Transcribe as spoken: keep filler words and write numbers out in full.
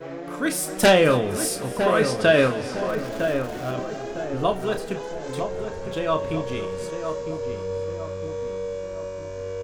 Chris Tales, or Christ Tales, Christ Tales. Um, love letter to, to J R P Gs.